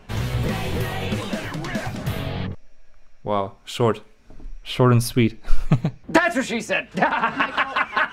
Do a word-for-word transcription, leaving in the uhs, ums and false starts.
Wow, short. Short and sweet. That's what she said!